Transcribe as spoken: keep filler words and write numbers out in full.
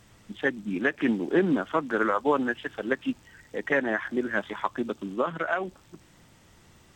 سدي، لكنه إما فجر العبوة الناسفة التي كان يحملها في حقيبة الظهر أو